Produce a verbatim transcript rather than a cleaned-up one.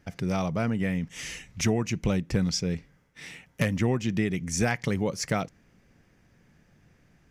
After the Alabama game, Georgia played Tennessee, and Georgia did exactly what Scott